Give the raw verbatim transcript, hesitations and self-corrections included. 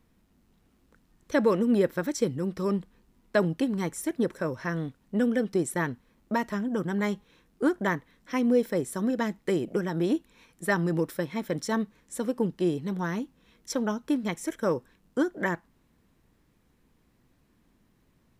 Theo Bộ Nông nghiệp và Phát triển Nông thôn, tổng kim ngạch xuất nhập khẩu hàng nông lâm thủy sản ba tháng đầu năm nay ước đạt hai mươi phẩy sáu mươi ba tỷ đô la Mỹ, giảm mười một phẩy hai phần trăm so với cùng kỳ năm ngoái. Trong đó kim ngạch xuất khẩu ước đạt